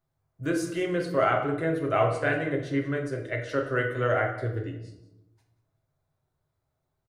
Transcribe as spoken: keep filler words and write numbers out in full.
This scheme is for applicants with outstanding achievements in extracurricular activities.